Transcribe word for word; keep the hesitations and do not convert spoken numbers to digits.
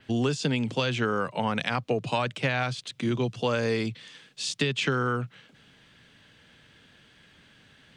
listening pleasure on Apple Podcast, Google Play, Stitcher,